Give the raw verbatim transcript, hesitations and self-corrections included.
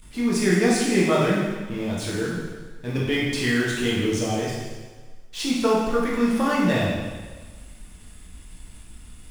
"He was here yesterday, Mother," he answered her, and the big tears came to his eyes. "She felt perfectly fine then."